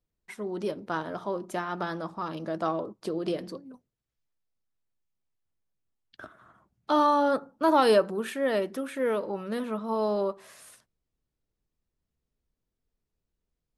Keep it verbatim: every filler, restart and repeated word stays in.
是五点半，然后加班的话应该到九点左右。呃，那倒也不是诶，就是我们那时候